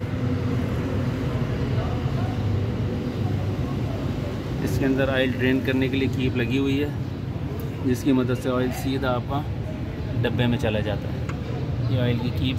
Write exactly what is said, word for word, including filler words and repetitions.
इसके अंदर oil drain करने के लिए कीप लगी हुई है, जिसकी मदद से ऑयल सीधा आपका डब्बे में चला जाता है। ये ऑयल की कीप